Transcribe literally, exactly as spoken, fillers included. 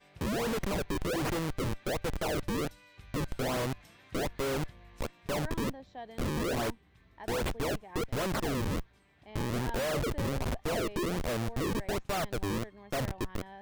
Enormous complications in sacrifices, inform, walk-in, or dumping, the shut-in like, at the Fleet Gas Station. And uh, this is a fourth grade in Western North Carolina.